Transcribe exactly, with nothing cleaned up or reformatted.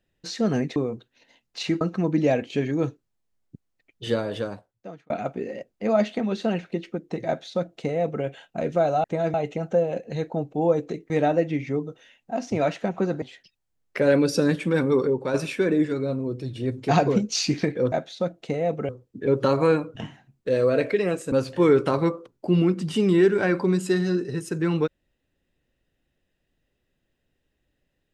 Emocionante. Tipo, tipo Banco Imobiliário, tu já jogou? Já, já. Então, tipo, a- é, eu acho que é emocionante, porque, tipo, te- a pessoa quebra, aí vai lá, tem, aí tenta recompor, aí tem virada de jogo. Assim, eu acho que é uma coisa bem. Cara, é emocionante mesmo. Eu, eu quase chorei jogando no outro dia, porque, Ah, pô, mentira. eu, A pessoa quebra. eu tava. É, eu era criança, mas, pô, eu tava com muito dinheiro, aí eu comecei a re- receber um